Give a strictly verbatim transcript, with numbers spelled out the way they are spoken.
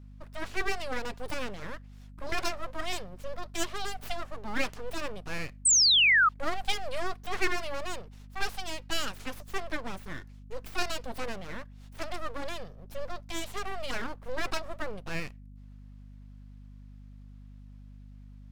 국정 사관의원에 도전하며 공화당 후보인 중국계 헬렌츠 후보와 경쟁합니다. 론튼 뉴욕주 하원의원은 훨씬일대 사십삼 가구에서 육 선에 도전하며 상대 후보는 중국계 샤로미아 공화당 후보입니다.